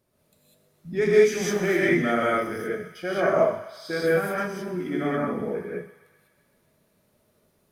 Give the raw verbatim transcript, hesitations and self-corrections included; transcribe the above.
یکیشون خیلی نمرده. چرا؟ صرفاً چون ایران مورده.